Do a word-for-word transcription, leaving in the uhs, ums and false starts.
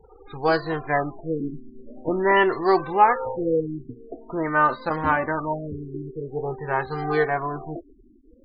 was invented. And then Roblox came out somehow. I don't know how I'm going to get into that. Some weird evolution.